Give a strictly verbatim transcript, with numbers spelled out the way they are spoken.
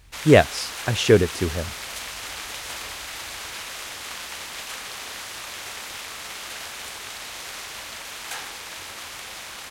Yes, I showed it to him.